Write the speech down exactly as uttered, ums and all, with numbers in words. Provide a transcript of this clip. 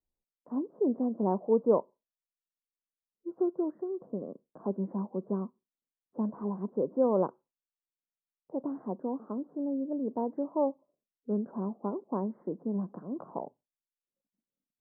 赶紧站起来呼救。一艘救生艇靠近珊瑚礁，将他俩解救了。在大海中航行了一个礼拜之后，轮船缓缓驶进了港口。